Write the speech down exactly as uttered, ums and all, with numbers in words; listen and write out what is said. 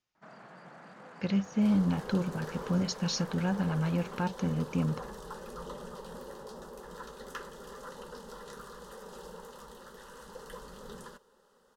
Crece en la turba que puede estar saturada la mayor parte del tiempo.